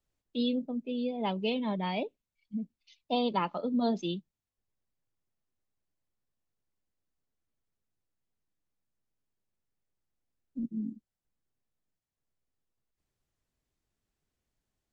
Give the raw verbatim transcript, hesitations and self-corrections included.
team, công ty làm game nào đấy. Thế bà có ước mơ gì? Ừ.